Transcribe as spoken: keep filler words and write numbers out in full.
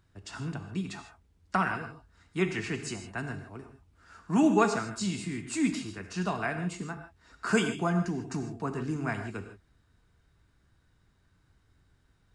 成长历程。当然了，也只是简单的聊聊。如果想继续具体的知道来龙去脉，可以关注主播的另外一个